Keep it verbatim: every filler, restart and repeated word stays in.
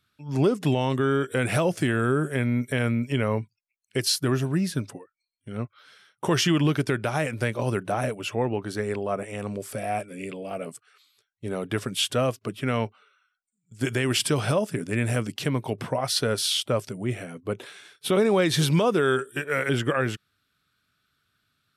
lived longer and healthier, and and you know, it's there was a reason for it. You know, of course, you would look at their diet and think, oh, their diet was horrible because they ate a lot of animal fat and they ate a lot of, you know, different stuff. But you know, th- they were still healthier. They didn't have the chemical process stuff that we have. But so, anyways, his mother, uh, his, his